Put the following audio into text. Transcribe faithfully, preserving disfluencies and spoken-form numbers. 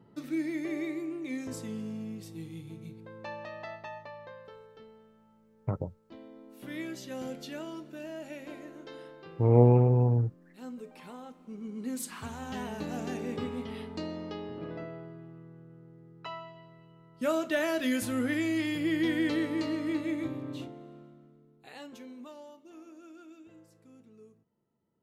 Living is easy. なんかおー。Your dad is rich.